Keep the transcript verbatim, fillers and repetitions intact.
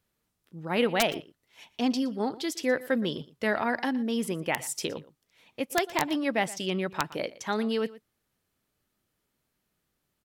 right away. And you won't just hear it from me. There are amazing guests too. It's like having your bestie in your pocket telling you